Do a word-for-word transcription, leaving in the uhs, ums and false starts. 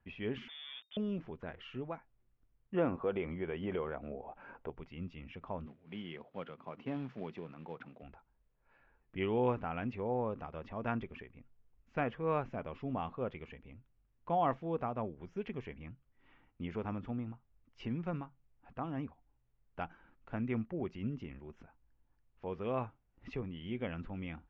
学识功夫在诗外。任何领域的一流人物都不仅仅是靠努力或者靠天赋就能够成功的。比如打篮球打到乔丹这个水平，赛车赛到舒马赫这个水平，高尔夫达到伍兹这个水平，你说他们聪明吗？勤奋吗？当然有，但肯定不仅仅如此。否则就你一个人聪明，